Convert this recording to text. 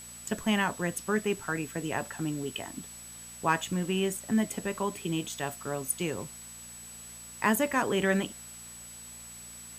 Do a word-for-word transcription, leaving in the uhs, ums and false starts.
to plan out Britt's birthday party for the upcoming weekend, watch movies, and the typical teenage stuff girls do. As it got later in the